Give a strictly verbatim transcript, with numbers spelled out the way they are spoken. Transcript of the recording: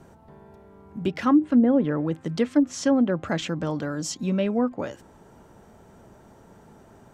Become familiar with the different cylinder pressure builders you may work with.